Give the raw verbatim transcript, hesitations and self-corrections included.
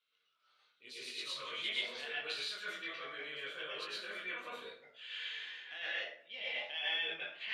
It's, it's, it's not a hit, but it's definitely a profit. Uh, yeah. Um,